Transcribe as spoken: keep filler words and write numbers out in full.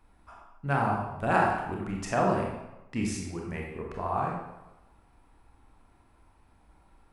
"Now that would be telling," Dicey would make reply.